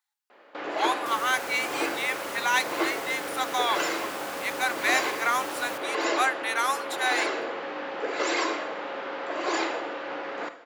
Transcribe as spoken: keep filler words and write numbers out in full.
हम अहाँके ई गेम खेलाइत नहि देख सकब। एकर बैकग्राउंड संगीत बड़ डेराउन छै।